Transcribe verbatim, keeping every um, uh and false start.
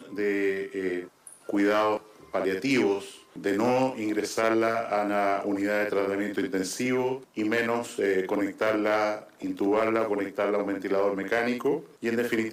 de eh, cuidados paliativos, de no ingresarla a la unidad de tratamiento intensivo y menos eh, conectarla, intubarla, conectarla a un ventilador mecánico y en definitiva